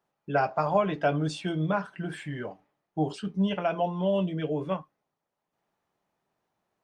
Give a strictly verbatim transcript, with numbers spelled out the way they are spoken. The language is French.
La parole est à Monsieur Marc Le Fur, pour soutenir l'amendement numéro vingt.